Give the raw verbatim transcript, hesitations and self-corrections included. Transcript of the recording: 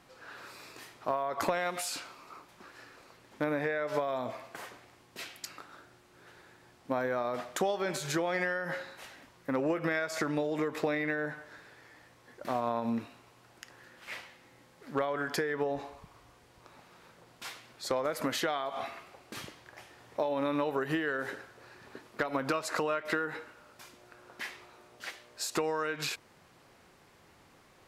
uh, clamps. Then I have uh, my uh, twelve inch joiner and a Woodmaster molder planer, um, router table. So that's my shop. Oh, and then over here, got my dust collector, storage.